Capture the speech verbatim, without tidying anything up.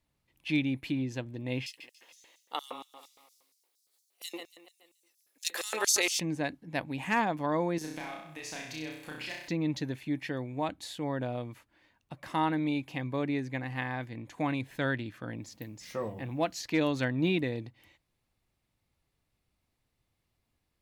G D Ps of the nation. Um, and, and, and the conversations that, that we have are always about this idea of projecting into the future what sort of economy Cambodia is going to have in twenty thirty, for instance, sure. and what skills are needed.